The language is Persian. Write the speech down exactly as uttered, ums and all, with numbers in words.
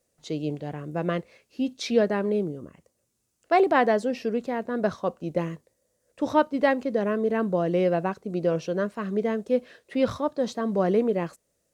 بچگیم دارم و من هیچ یادم نمی اومد. ولی بعد از اون شروع کردم به خواب دیدن. تو خواب دیدم که دارم میرم باله و وقتی بیدار شدم فهمیدم که توی خواب داشتم باله میرقصیدم